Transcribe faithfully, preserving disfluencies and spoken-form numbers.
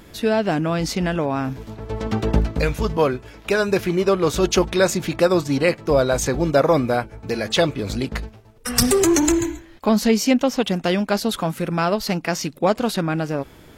Ciudadano en Sinaloa. En fútbol, quedan definidos los ocho clasificados directo a la segunda ronda de la Champions League. Con seiscientos ochenta y uno casos confirmados en casi cuatro semanas de